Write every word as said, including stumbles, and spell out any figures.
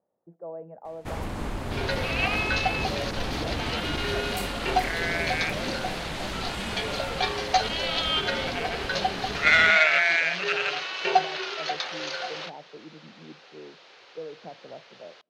going and all of that. That you didn't need to really check the rest of it.